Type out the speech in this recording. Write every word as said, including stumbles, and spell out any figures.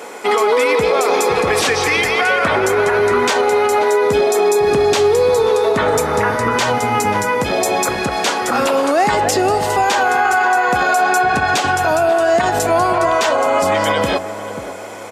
Go deeper, Mister Deeper. Oh, way too far away from home.